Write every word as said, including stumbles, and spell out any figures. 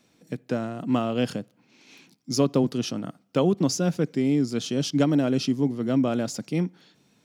את המערכת. זאת טעות ראשונה. טעות נוספת היא, זה שיש גם מנהלי שיווק וגם בעלי עסקים,